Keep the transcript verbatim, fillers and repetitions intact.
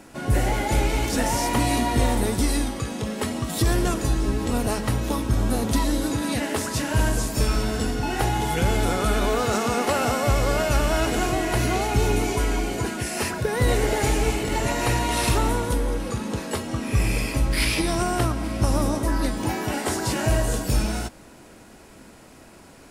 Just me and you, you know what I wanna do. It's just